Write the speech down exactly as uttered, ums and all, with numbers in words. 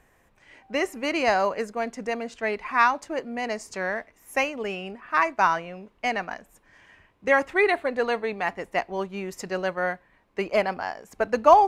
This video is going to demonstrate how to administer saline high volume enemas. There are three different delivery methods that we'll use to deliver the enemas, but the goal